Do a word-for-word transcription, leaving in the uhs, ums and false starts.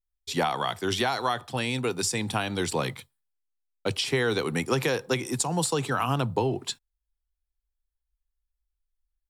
yacht rock. There's yacht rock plane, but at the same time, there's like a chair that would make like a like it's almost like you're on a boat.